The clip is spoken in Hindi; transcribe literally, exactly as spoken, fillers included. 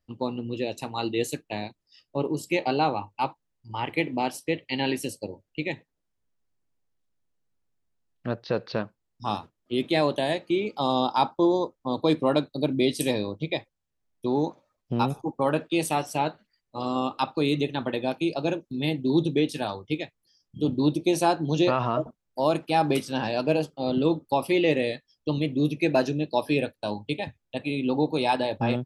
कौन मुझे अच्छा माल दे सकता है। और उसके अलावा आप मार्केट बास्केट एनालिसिस करो, ठीक है। अच्छा अच्छा। हाँ, ये क्या होता है कि अ, आप अ, कोई प्रोडक्ट अगर बेच रहे हो, ठीक है, तो हम्म। आपको प्रोडक्ट के साथ साथ अ, आपको ये देखना पड़ेगा कि अगर मैं दूध बेच रहा हूँ, ठीक है, तो दूध के साथ मुझे हाँ हाँ। और, और क्या बेचना है। अगर अ, लोग कॉफी ले रहे हैं तो मैं दूध के बाजू में कॉफी रखता हूँ, ठीक है, ताकि लोगों को याद आए भाई हम्म